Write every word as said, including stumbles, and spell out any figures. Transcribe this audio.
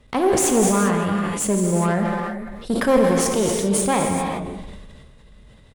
I don't see why, said Moore. He could have escaped instead.